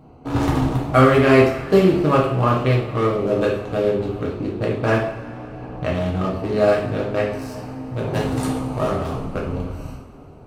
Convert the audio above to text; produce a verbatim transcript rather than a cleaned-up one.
Alright guys, thank you so much for watching for the Let's Play of Need for Speed Payback, and I'll see you guys in the next, the next, I don't know, but